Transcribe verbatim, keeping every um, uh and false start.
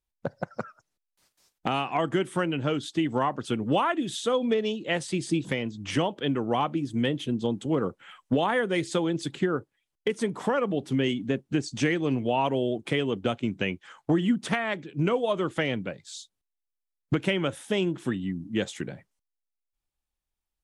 uh, our good friend and host, Steve Robertson. Why do so many S E C fans jump into Robbie's mentions on Twitter? Why are they so insecure? It's incredible to me that this Jalen Waddle, Caleb Ducking thing, where you tagged no other fan base, became a thing for you yesterday.